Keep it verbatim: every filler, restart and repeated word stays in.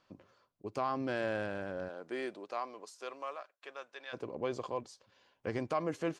وطعم بيض وطعم بسطرمه، لا كده الدنيا هتبقى بايظه خالص. لكن طعم الفلفل